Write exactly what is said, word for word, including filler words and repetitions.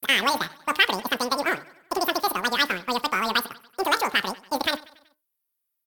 Ah, what is that? Well, property is something that you own. It can be something physical, like your iPhone, or your football, or your bicycle. Intellectual property is the kind of